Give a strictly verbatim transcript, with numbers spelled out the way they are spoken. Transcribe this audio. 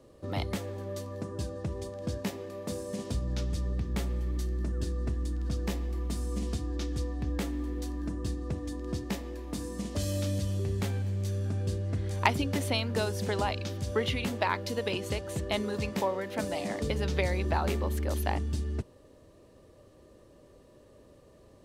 Man. I think the same goes for life. Retreating back to the basics and moving forward from there is a very valuable skill set.